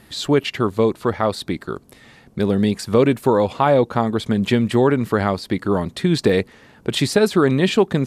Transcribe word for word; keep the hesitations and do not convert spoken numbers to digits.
switched her vote for House Speaker. Miller Meeks voted for Ohio Congressman Jim Jordan for House Speaker on Tuesday, but she says her initial concern